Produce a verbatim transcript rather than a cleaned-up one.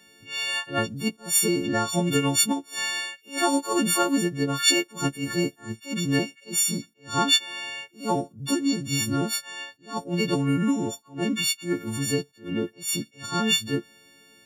à dépasser la rampe de lancement. Et là, encore une fois, vous êtes démarché pour intégrer un cabinet S I R H. Et en deux mille dix-neuf, là, on est dans le lourd quand même, puisque vous êtes le S I R H de